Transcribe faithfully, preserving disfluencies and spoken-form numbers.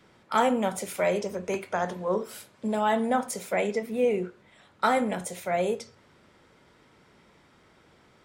I'm not afraid of a big bad wolf. No, I'm not afraid of you. I'm not afraid.